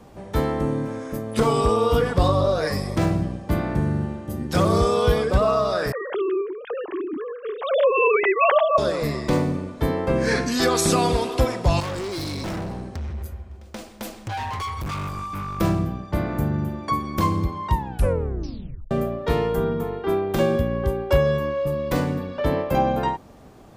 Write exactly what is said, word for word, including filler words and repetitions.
Toy boy, toy boy. Io sono un toy boy.